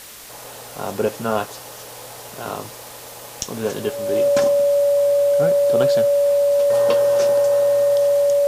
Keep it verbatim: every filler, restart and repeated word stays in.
Uh, but if not, um, I'll do that in a different video. Alright, till next time.